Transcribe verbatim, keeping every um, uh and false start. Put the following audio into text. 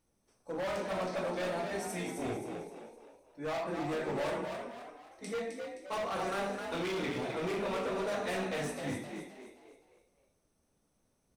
Cobalt का मतलब हो गया यहाँ पे सी ओ, तो यहाँ पे लिख दिया कोबाल्ट, ठीक है। अब अगर अमीन लिखो, अमीन का मतलब होता है एन एस थ्री,